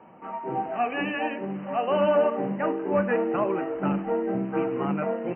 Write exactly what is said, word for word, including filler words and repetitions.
Allee, hallo, jouw woorden zou het staan. Die mannen